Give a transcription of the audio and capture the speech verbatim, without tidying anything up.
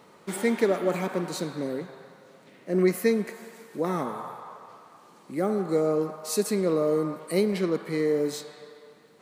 We think about what happened to Saint Mary, and we think, wow, young girl sitting alone, angel appears,